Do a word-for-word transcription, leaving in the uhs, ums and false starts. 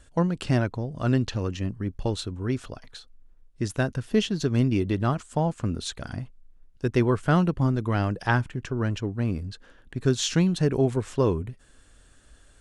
or mechanical, unintelligent, repulsive reflex, is that the fishes of India did not fall from the sky, that they were found upon the ground after torrential rains because streams had overflowed